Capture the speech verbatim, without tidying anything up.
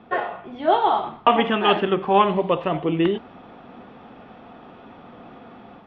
Ja! Ja, vi kan dra till lokalen, hoppa trampolin.